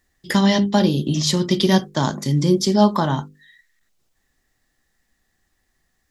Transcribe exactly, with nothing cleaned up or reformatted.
イカはやっぱり印象的だった。全然違うから。